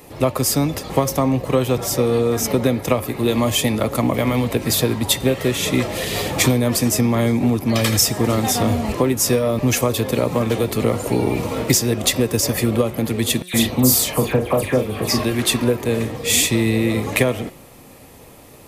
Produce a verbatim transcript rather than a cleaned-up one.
Dacă sunt, cu asta am încurajat să scădem traficul de mașini, dacă am avea mai multe piste de biciclete și, și noi ne-am simțit mai mult mai în siguranță. Poliția nu-și face treaba în legătură cu piste de biciclete să fiu doar pentru biciclete. Mulți șoferi parchează pe piste de biciclete și chiar